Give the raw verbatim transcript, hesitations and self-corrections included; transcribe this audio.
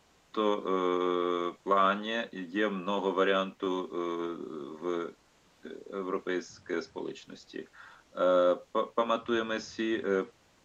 е, плані є много варіантів е, в європейській сполічності. Е, Пам'ятаємо всі